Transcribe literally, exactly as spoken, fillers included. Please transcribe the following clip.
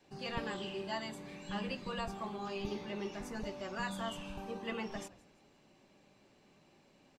Quieran habilidades agrícolas como en implementación de terrazas, implementación